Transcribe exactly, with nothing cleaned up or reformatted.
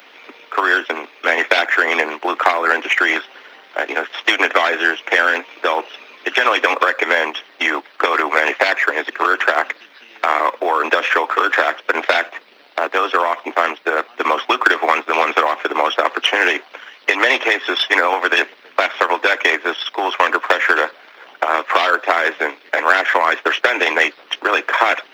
careers in manufacturing and blue-collar industries, uh, you know, student advisors, parents, adults, they generally don't recommend you go to manufacturing as a career track uh, or industrial career tracks, but in fact, uh, those are oftentimes the, the most lucrative ones, the ones that offer the most opportunity. In many cases, you know, over the last several decades, as schools were under pressure to uh, prioritize and, and rationalize their spending, they really cut